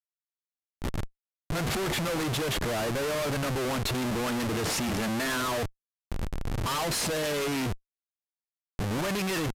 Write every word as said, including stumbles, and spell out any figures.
Unfortunately, just right. They are the number one team going into this season. Now, I'll say winning it